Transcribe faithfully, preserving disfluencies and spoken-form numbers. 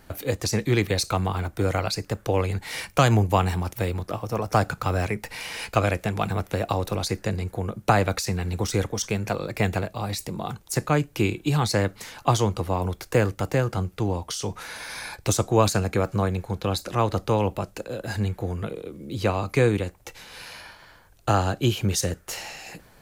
että sinne Ylivieskaan aina pyörällä sitten poljin. Tai mun vanhemmat vei mut autolla, taikka kaverit, kaveritten vanhemmat vei autolla sitten niin kuin päiväksi sinne niin kuin sirkuskentälle kentälle aistimaan. Se kaikki, ihan se asuntovaunut, teltta, teltan tuoksu. Tuossa kuvassa näkyvät noin niin kuin tuollaiset rautatolpat niin kuin, ja köydet, äh, ihmiset.